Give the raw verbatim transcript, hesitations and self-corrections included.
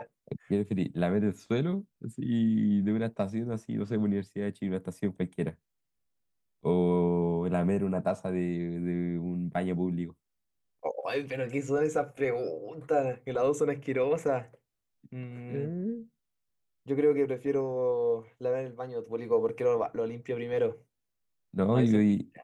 ¿Qué preferís? ¿La metes en el suelo? Así, de una estación, así, no sé, Universidad de Chile, una estación cualquiera. ¿O lamer una taza de, de un baño público? Ay, pero ¿qué son esas preguntas? Que las dos son asquerosas. Mm, Eh, yo creo que prefiero lavar el baño público porque lo, lo limpio primero. No, Ahí y, se... y-